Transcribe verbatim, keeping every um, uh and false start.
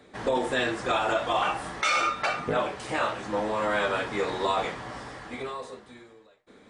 both ends got up off. That would count as Moana-rama if you log it. You can also do